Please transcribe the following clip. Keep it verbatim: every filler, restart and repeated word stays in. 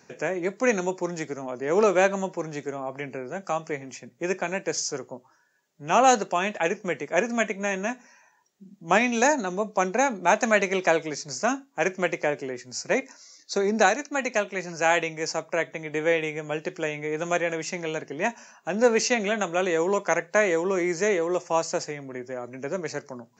எப்படி நம்ம புரிஞ்சுக்கிறோம், அது எவ்வளோ வேகமாக புரிஞ்சுக்கிறோம் அப்படின்றது தான் காம்ப்ரிஹென்ஷன். இதுக்கான டெஸ்ட் இருக்கும். நாலாவது பாயிண்ட் அரித்மெட்டிக். அரித்மெட்டிக்னா என்ன? மைண்டில் நம்ம பண்ணுற மேத்தமேட்டிக்கல் கால்குலேஷன்ஸ் தான் அரித்மெட்டிக் கால்குலேஷன்ஸ், ரைட்? ஸோ இந்த அரித்மெட்டிக் கால்குலேஷன்ஸ் ஆடிங்கு, சப்ட்ராக்டிங்கு, டிவைடிங்கு, மல்டிப்ளைங்கு இது மாதிரியான விஷயங்கள்லாம் இருக்கு இல்லையா, அந்த விஷயங்களை நம்மளால் எவ்வளோ கரெக்டாக, எவ்வளோ ஈஸியாக, எவ்வளோ ஃபாஸ்ட்டாக செய்ய முடியுது அப்படின்றத மெஷர் பண்ணும்.